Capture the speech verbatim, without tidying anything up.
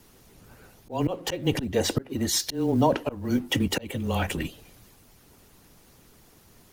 While not technically desperate, it is still not a route to be taken lightly.